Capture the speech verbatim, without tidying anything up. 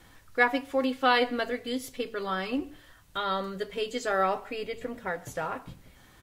Graphic forty-five Mother Goose paper line. Um, the pages are all created from cardstock.